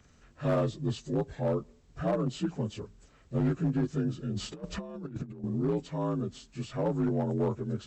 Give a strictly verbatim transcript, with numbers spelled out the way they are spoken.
has this four-part pattern sequencer. Now you can do things in step time, or you can do them in real time. It's just however you want to work. It makes